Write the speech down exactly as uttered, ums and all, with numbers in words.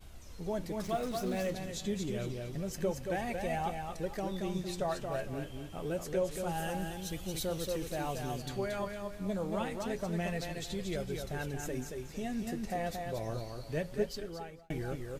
We're going to close the Management Studio, and let's go back out, click on the Start button. Uh, let's go find S Q L Server two thousand twelve. I'm going to right-click on Management Studio this time and say Pin to Taskbar. That puts it right here.